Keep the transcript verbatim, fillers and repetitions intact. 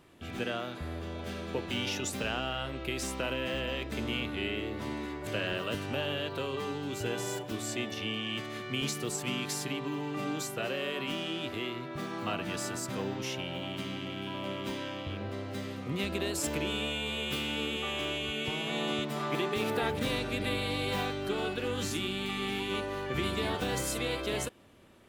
Drah popíšu stránky staré knihy, v téhle tmé touze zkusit žít, místo svých slibů staré rýhy marně se zkouším. Někde skrýt, kdybych tak někdy jako druzí viděl ve světě